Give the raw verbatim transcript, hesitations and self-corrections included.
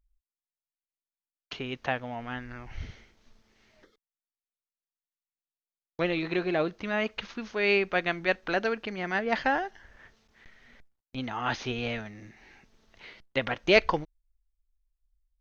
Sí, está como más, ¿no? Bueno, yo creo que la última vez que fui fue para cambiar plata porque mi mamá viajaba. Y no, sí, es un- de partida es como